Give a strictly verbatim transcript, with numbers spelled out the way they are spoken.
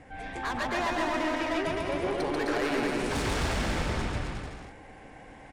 आप बताइए आपने